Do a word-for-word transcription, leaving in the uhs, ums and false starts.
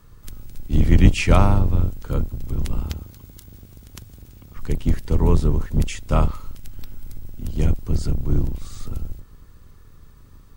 и величава, как была. В каких-то розовых мечтах я позабылся.